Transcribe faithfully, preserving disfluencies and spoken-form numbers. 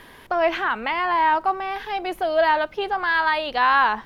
เตยถามแม่แล้วก็แม่ให้ไปซื้อแล้วแล้วพี่จะมาอะไรอีกอ่ะ